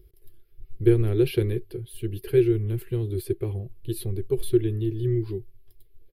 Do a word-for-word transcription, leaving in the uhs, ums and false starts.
Bernard Lachanette subit très jeune l'influence de ses parents qui sont des porcelainiers limougeauds.